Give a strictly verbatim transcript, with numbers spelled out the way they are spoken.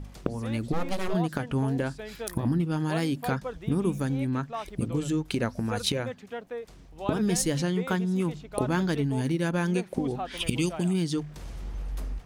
olwo ne gwogeramu ne Katonda wamu ne bamalayika n'oluvannyuma ne guzuukira ku makya. Wammese yasanyuka nnyo kubanga lino yalirabanga ekkubo ery'okunyweza